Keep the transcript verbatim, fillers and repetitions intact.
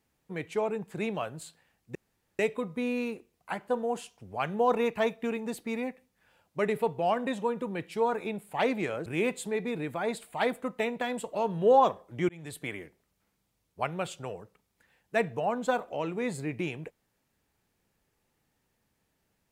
mature in three months, there could be at the most one more rate hike during this period. But if a bond is going to mature in five years, rates may be revised five to ten times or more during this period. One must note that bonds are always redeemed